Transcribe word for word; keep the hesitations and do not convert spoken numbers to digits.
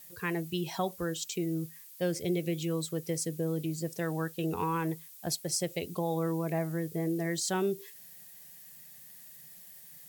kind of be helpers to those individuals with disabilities. If they're working on a specific goal or whatever, then there's some